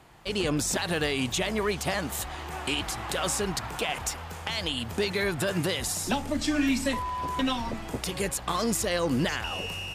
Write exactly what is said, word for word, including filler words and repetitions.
Stadium Saturday, January tenth. It doesn't get any bigger than this. Opportunity said on. Tickets on sale now.